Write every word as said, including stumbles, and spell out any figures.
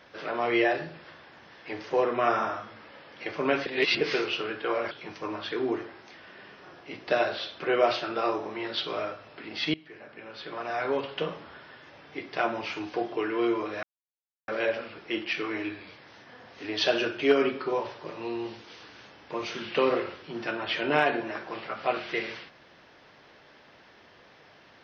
Rama vial en forma, en forma efectiva, pero sobre todo en forma segura. Estas pruebas han dado comienzo a principios, la primera semana de agosto. Estamos un poco luego de haber hecho el, el ensayo teórico con un consultor internacional, una contraparte